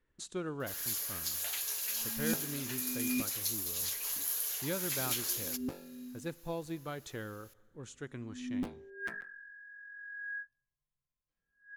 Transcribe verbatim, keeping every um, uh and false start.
One stood erect and firm, prepared to meet his fate like a hero. The other bowed his head, as if palsied by terror or stricken with shame.